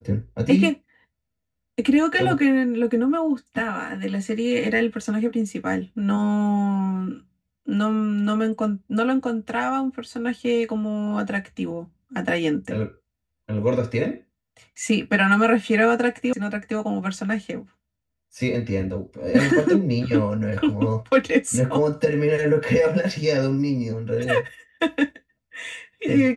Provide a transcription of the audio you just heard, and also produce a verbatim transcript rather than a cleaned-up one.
¿A Es ti? que creo que lo ¿Cómo? que, lo que no me gustaba de la serie era el personaje principal. No, no, no me encon- no lo encontraba un personaje como atractivo, atrayente. ¿El, el gordo Steven? Sí, pero no me refiero a atractivo, sino atractivo como personaje. Sí, entiendo. Es aparte un niño, no es como, Por no es como eso. un término de lo que hablaría de un niño, en realidad. En-